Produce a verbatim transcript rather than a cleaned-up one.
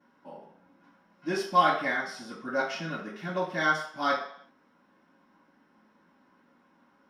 This podcast is a production of the Kendallcast Pod...